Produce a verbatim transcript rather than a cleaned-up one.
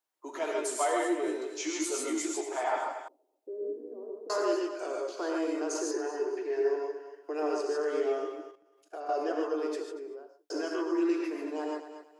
who kind of inspired you to choose a musical path? I started uh, playing, messing around with the piano when I was very young. Uh, never really took any lessons. Never really connected